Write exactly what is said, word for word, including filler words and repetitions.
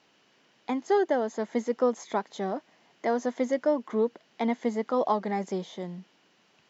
and so there was A physical structure there was A physical group and A physical organisation